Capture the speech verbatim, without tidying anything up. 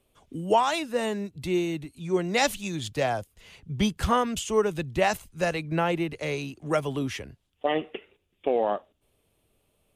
Why then did your nephew's death become sort of the death that ignited a revolution? Frank, for